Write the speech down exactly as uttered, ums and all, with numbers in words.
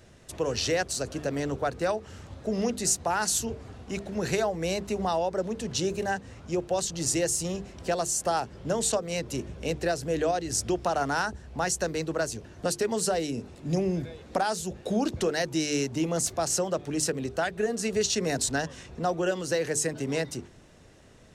Projetos aqui também no quartel, com muito espaço e com realmente uma obra muito digna, e eu posso dizer assim que ela está não somente entre as melhores do Paraná, mas também do Brasil. Nós temos aí, num prazo curto, né, de, de emancipação da Polícia Militar, grandes investimentos, né? Inauguramos aí recentemente